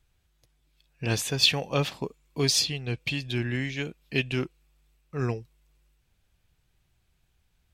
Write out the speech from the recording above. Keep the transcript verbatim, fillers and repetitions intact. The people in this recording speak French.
La station offre aussi une piste de luge et de long.